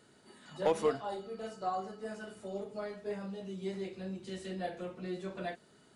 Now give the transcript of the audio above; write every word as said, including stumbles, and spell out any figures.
और फिर IP address डाल देते हैं सर, फोर पॉइंट पे हमने ये देखना नीचे से नेटवर्क प्लेस जो कनेक्ट